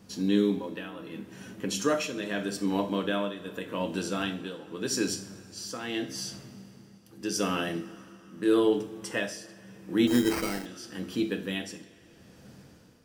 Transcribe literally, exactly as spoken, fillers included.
It's a new modality. In construction, they have this modality that they call design build. Well, this is science, design, build, test, read requirements, and keep advancing.